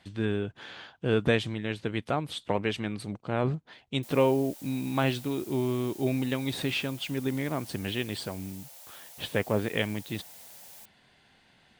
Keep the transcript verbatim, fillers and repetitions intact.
de uh, dez milhões de habitantes, talvez menos um bocado, entrou mais de uh, um milhão e seiscentos mil imigrantes. Imagina, isso é, um, isto é, quase, é muito isso.